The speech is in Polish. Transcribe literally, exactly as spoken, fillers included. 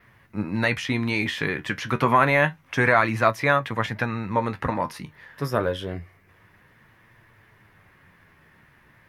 najprzyjemniejszy? Czy przygotowanie, czy realizacja, czy właśnie ten moment promocji? To zależy.